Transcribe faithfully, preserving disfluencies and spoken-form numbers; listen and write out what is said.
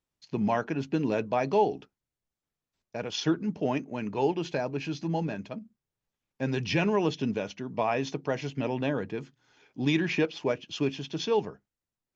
The market has been led by gold. At a certain point, when gold establishes the momentum and the generalist investor buys the precious metal narrative, leadership switch, switches to silver.